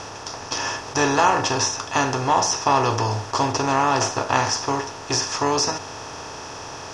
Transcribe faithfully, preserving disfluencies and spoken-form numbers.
The largest and most valuable containerized export is frozen